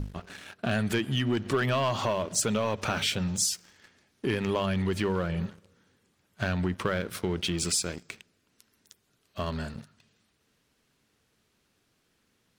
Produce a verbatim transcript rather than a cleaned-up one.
and that you would bring our hearts and our passions in line with your own. And we pray it for Jesus' sake. Amen.